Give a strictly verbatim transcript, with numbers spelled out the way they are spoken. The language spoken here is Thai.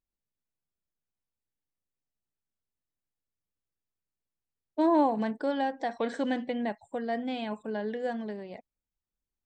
ก็มันก็แล้วแต่คนคือมันเป็นแบบคนละแนวคนละเรื่องเลยอ่ะ